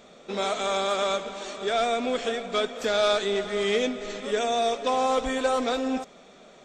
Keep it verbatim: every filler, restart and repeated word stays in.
المآب يا محب التائبين يا قابل من